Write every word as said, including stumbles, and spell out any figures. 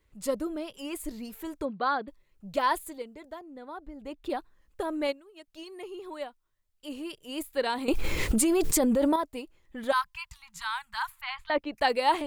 ਜਦੋਂ ਮੈਂ ਇਸ ਰੀਫਿਲ ਤੋਂ ਬਾਅਦ ਗੈਸ ਸਿਲੰਡਰ ਦਾ ਨਵਾਂ ਬਿੱਲ ਦੇਖਿਆ ਤਾਂ ਮੈਨੂੰ ਯਕੀਨ ਨਹੀਂ ਹੋਇਆ! ਇਹ ਇਸ ਤਰ੍ਹਾਂ ਹੈ ਜਿਵੇਂ ਚੰਦਰਮਾ 'ਤੇ ਰਾਕੇਟ ਲਿਜਾਣ ਦਾ ਫੈਸਲਾ ਕੀਤਾ ਗਿਆ ਹੈ!